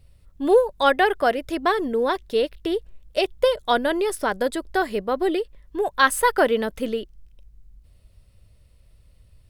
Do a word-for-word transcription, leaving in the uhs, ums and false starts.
ମୁଁ ଅର୍ଡର କରିଥିବା ନୂଆ କେକ୍‌ଟି ଏତେ ଅନନ୍ୟ ସ୍ୱାଦଯୁକ୍ତ ହେବ ବୋଲି ମୁଁ ଆଶା କରି ନ ଥିଲି!